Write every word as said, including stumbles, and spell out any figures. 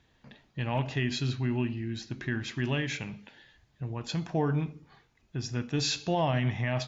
In all cases, we will use the Peirce relation. And what's important is that this spline has